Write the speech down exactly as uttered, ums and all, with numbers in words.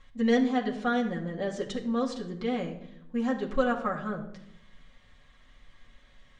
The men had to find them, and as it took most of the day, we had to put off our hunt.